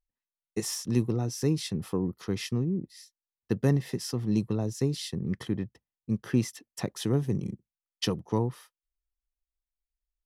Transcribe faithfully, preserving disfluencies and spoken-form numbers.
its legalization for recreational use. The benefits of legalization included increased tax revenue, job growth,